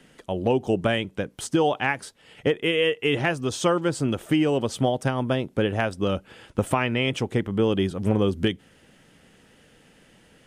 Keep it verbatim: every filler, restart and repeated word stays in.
a local bank that still acts. It, it it has the service and the feel of a small town bank, but it has the the financial capabilities of one of those big